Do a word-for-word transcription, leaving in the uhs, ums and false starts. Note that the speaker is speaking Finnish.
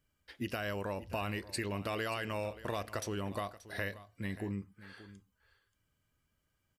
Itä-Eurooppaan, niin silloin tämä oli ainoa ratkaisu, jonka he niin kuin